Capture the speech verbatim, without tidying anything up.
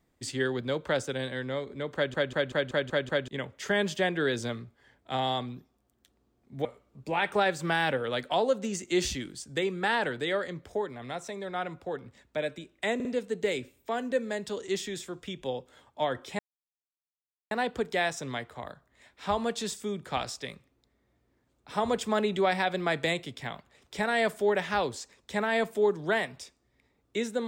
here with no precedent or no no pred pred pred pred pred pred, pred you know transgenderism, um, what, Black Lives Matter, like all of these issues, they matter. They are important. I'm not saying they're not important, but at the end of the day, fundamental issues for people are: can, can I put gas in my car? How much is food costing? How much money do I have in my bank account? Can I afford a house? Can I afford rent? Is the